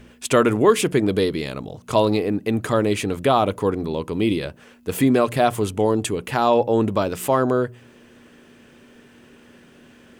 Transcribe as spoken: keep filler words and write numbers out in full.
started worshiping the baby animal, calling it an incarnation of God, according to local media. The female calf was born to a cow owned by the farmer.